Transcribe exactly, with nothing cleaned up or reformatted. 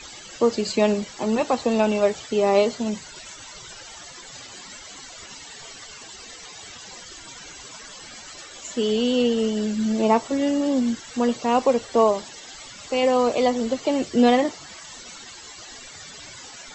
posición. A mí me pasó en la universidad eso. Sí, era full molestada por todo. Pero el asunto es que no era